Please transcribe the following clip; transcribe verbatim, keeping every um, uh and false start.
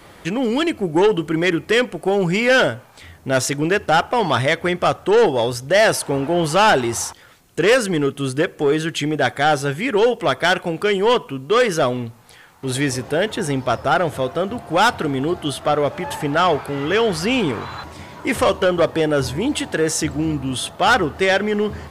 No único gol do primeiro tempo com o Rian. Na segunda etapa, o Marreco empatou aos dez com o Gonzalez. Três minutos depois, o time da casa virou o placar com Canhoto, dois a um. Os visitantes empataram faltando quatro minutos para o apito final com Leãozinho. E faltando apenas vinte e três segundos para o término,